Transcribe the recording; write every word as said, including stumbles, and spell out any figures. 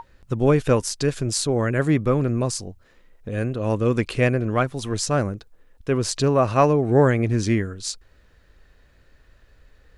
The boy felt stiff and sore in every bone and muscle, and, although the cannon and rifles were silent, there was still a hollow roaring in his ears.